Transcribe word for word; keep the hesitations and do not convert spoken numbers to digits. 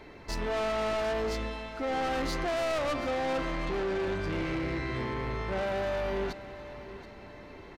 Rise, Christ our God, to thee we raise.